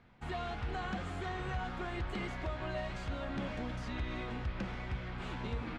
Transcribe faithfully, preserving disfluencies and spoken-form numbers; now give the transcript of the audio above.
От нас зовет пройтись по Млечному пути.